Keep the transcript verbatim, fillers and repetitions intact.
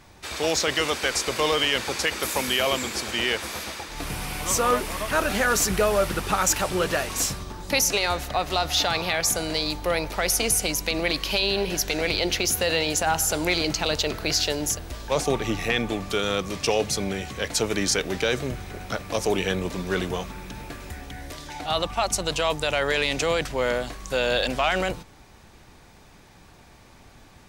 To also give it that stability and protect it from the elements of the air. So, how did Harrison go over the past couple of days? Personally, I've, I've loved showing Harrison the brewing process. He's been really keen, he's been really interested, and he's asked some really intelligent questions. I thought he handled uh, the jobs and the activities that we gave him. I thought he handled them really well. Uh, the parts of the job that I really enjoyed were the environment,